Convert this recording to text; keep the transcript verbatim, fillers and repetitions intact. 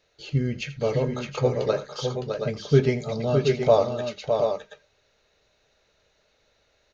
huge Baroque complex, including a large park.